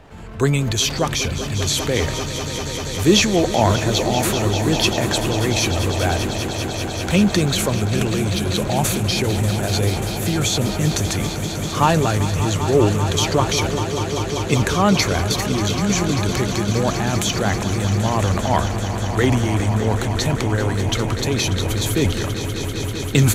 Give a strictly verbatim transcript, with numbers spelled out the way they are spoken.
bringing destruction and despair. Visual art has offered a rich exploration of Obadiah. Paintings from the Middle Ages often show him as a fearsome entity, highlighting his role in destruction. In contrast, he is usually depicted more abstractly in modern art, radiating more contemporary interpretations of his figure.